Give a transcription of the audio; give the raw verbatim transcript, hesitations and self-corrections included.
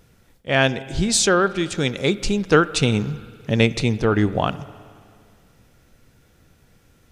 And he served between eighteen thirteen and eighteen thirty-one.